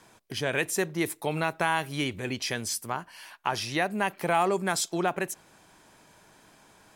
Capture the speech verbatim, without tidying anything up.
že recept je v komnatách jej veličenstva a žiadna kráľovna z Úla pred...